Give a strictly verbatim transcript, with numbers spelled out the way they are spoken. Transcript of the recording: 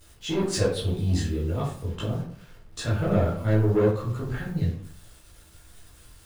She accepts me easily enough, thought I. To her, I am a welcome companion.